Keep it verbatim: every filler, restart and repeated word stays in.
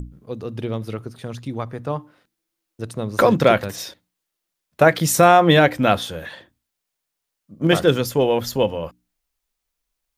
od, odrywam wzrok od książki, łapię to, zaczynam kontrakt. Czytać. Taki sam jak nasze. Myślę, tak. że słowo w słowo.